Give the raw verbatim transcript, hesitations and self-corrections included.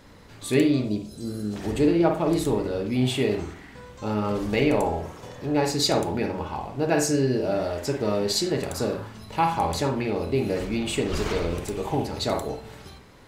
所以你嗯，我觉得要泡一所的晕眩，呃，没有，应该是效果没有那么好。那但是呃，这个新的角色，它好像没有令人晕眩的这个这个控场效果。